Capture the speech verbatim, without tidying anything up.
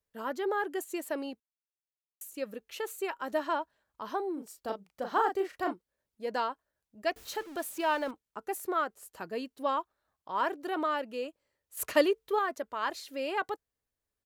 राजमार्गस्य समीपस्य वृक्षस्य अधः अहं स्तब्धः अतिष्ठम्, यदा गच्छत् बस्यानम् अकस्मात् स्थगयित्वा आर्द्रमार्गे स्खलित्वा च पार्श्वे अपतत्।